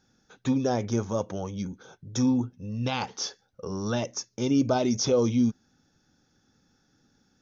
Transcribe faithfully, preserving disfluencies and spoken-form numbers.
Do not give up on you. Do not let anybody tell you